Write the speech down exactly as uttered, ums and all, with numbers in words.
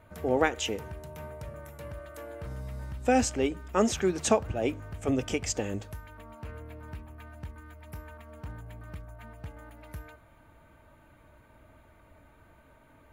or ratchet. Firstly, unscrew the top plate from the kickstand.